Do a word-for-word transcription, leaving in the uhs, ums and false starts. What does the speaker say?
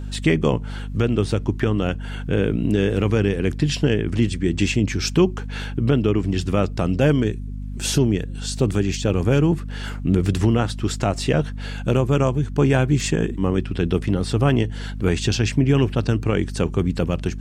Będą zakupione rowery elektryczne w liczbie dziesięć sztuk. Będą również dwa tandemy. W sumie sto dwadzieścia rowerów w dwunastu stacjach rowerowych pojawi się. Mamy tutaj dofinansowanie dwadzieścia sześć milionów na ten projekt, całkowita wartość